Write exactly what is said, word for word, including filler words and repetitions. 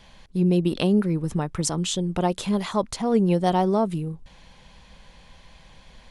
You may be angry with my presumption, but I can't help telling you that I love you.